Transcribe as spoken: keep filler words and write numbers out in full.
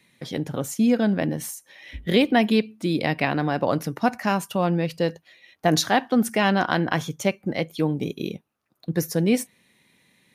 euch interessieren, wenn es Redner gibt, die ihr gerne mal bei uns im Podcast hören möchtet, dann schreibt uns gerne an architekten at jung punkt de. Und bis zur nächsten